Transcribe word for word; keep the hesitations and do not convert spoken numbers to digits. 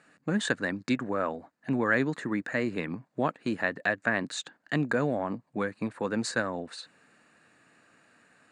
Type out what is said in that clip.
Most of them did well and were able to repay him what he had advanced and go on working for themselves.